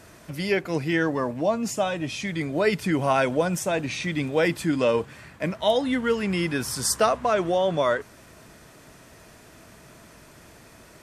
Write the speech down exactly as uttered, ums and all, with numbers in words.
vehicle here where one side is shooting way too high, one side is shooting way too low, and all you really need is to stop by Walmart